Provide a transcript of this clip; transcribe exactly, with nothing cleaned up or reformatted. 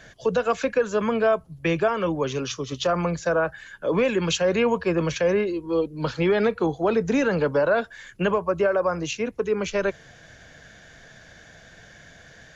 خو دغه فکر زمونږه بیگانه وژل شو چې چا موږ سره ویلې مشاعرې وکړي د مشاعرې مخنیوي نه کوو ولې درې رنګه بیرغ نه به په دې اړه باندې شعر په دې مشاعره